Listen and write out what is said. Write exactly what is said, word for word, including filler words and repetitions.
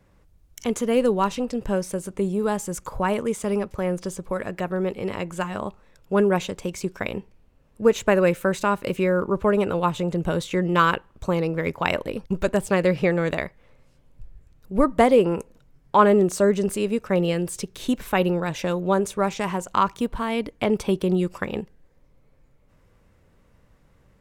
And today, the Washington Post says that the U S is quietly setting up plans to support a government in exile when Russia takes Ukraine. Which, by the way, first off, if you're reporting it in the Washington Post, you're not planning very quietly. But that's neither here nor there. We're betting on an insurgency of Ukrainians to keep fighting Russia once Russia has occupied and taken Ukraine.